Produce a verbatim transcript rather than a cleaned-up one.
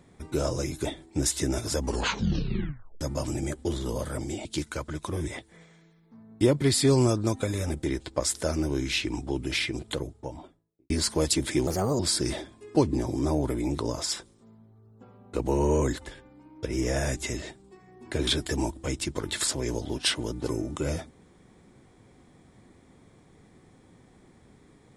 Галайка на стенах заброшена забавными узорами, эти капли крови. Я присел на одно колено перед постанывающим будущим трупом и, схватив его за волосы, поднял на уровень глаз. «Кобольд, приятель, как же ты мог пойти против своего лучшего друга?»